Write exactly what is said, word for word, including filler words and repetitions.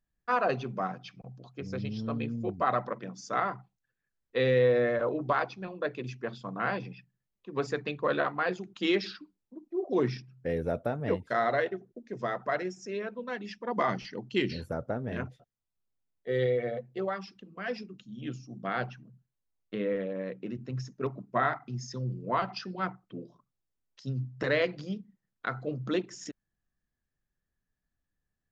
Cara de Batman, porque se a gente também for Hum, parar para pensar, é, o Batman é um daqueles personagens que você tem que olhar mais o queixo do que o rosto. é Porque o exatamente, cara, ele- o que vai aparecer é do nariz para baixo, é o queixo, né? exatamente. Eu acho que mais do que isso, o Batman, é, ele tem que se preocupar em ser um ótimo ator, que entregue a complexidade